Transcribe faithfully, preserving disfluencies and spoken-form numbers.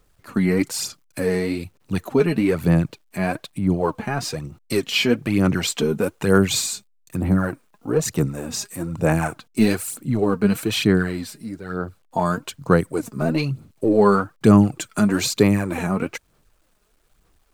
creates a liquidity event at your passing. It should be understood that there's inherent risk in this, in that if your beneficiaries either aren't great with money or don't understand how to